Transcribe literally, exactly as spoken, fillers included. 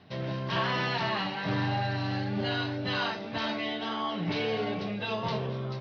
I knock, knock, knocking on heaven's door.